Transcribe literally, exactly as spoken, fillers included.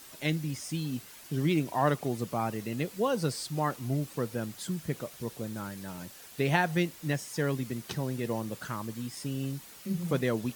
N B C was reading articles about it, and it was a smart move for them to pick up Brooklyn Nine-Nine. They haven't necessarily been killing it on the comedy scene mm-hmm. for their week